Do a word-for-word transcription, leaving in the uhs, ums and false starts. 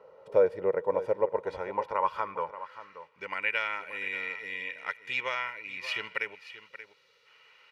Para decirlo y reconocerlo porque seguimos trabajando de manera eh, eh, activa y siempre, siempre